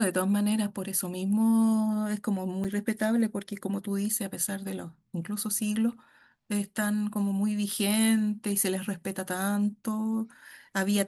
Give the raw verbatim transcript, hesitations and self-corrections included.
De todas maneras, por eso mismo es como muy respetable porque como tú dices, a pesar de los incluso siglos, están como muy vigentes y se les respeta tanto. Había